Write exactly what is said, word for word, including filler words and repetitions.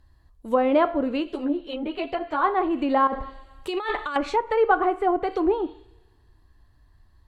वळण्यापूर्वी तुम्ही इंडिकेटर का नाही दिलात? किमान आरशात तरी बघायचे होते तुम्ही.